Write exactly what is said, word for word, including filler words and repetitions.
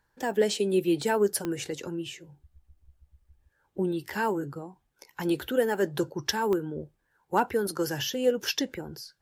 w lesie nie wiedziały, co myśleć o misiu. Unikały go, a niektóre nawet dokuczały mu, łapiąc go za szyję lub szczypiąc,